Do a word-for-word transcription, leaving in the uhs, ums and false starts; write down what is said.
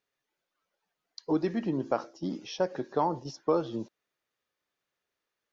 Au début d'une partie, chaque camp dispose d'une